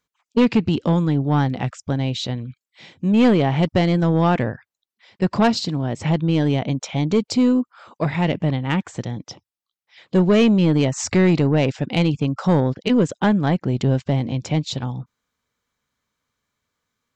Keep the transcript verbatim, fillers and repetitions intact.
There could be only one explanation. Melia had been in the water. The question was, had Melia intended to, or had it been an accident? The way Melia scurried away from anything cold, it was unlikely to have been intentional.